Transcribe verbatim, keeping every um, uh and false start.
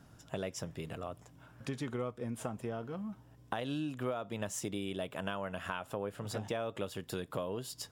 I like Saint Pete a lot. Did you grow up in Santiago? I grew up in a city like an hour and a half away from Santiago, okay. closer to the coast.